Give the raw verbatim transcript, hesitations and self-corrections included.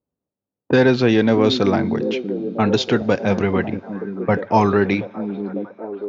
There is a universal language, understood by everybody, but already